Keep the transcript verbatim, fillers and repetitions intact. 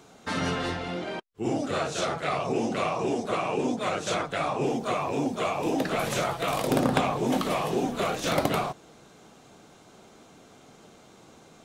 Uka chaka, uka, uka, uka chaka, uka, uka, uka chaka, uka, uka, uka chaka.